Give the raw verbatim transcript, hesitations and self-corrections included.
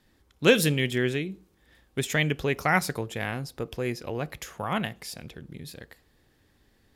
lives in New Jersey, was trained to play classical jazz, but plays electronic-centered music.